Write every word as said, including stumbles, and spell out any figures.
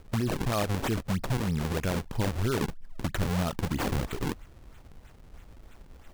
Miss Todd has just been telling me that I've called her because not to be sensitive.